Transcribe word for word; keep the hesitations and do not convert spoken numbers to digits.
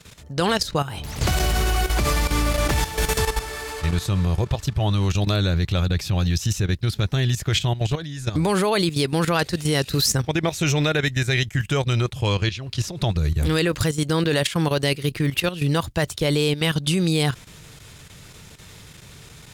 dans la soirée. Et nous sommes repartis pour un nouveau journal avec la rédaction Radio six et avec nous ce matin Élise Cochin. Bonjour Élise. Bonjour Olivier, bonjour à toutes et à tous. On démarre ce journal avec des agriculteurs de notre région qui sont en deuil. Oui, le président de la Chambre d'agriculture du Nord-Pas-de-Calais, maire d'Humières,